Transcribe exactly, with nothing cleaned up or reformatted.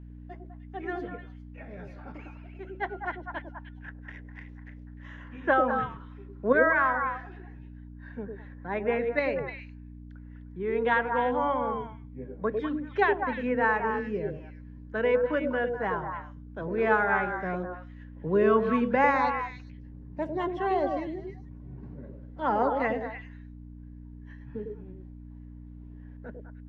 Ano? So, we're out. Like they say, you ain't got to go home, but you got to get out of here. So they putting us out. So we all right, though. We'll be back. That's not trash, is it? Oh, okay.